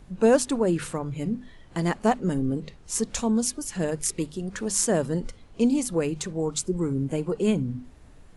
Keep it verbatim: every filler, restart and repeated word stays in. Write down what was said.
burst away from him, and at that moment Sir Thomas was heard speaking to a servant in his way towards the room they were in.